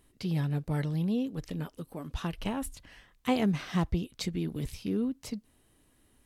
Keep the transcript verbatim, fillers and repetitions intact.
Deanna Bartolini with the Not Lukewarm podcast. I am happy to be with you today.